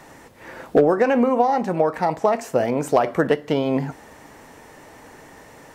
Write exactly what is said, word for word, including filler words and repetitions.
Well, we're going to move on to more complex things like predicting